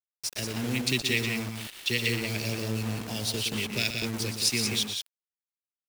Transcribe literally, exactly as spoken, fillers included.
at Anointed J Y, J A Y L O N, on all social media platforms like you see on the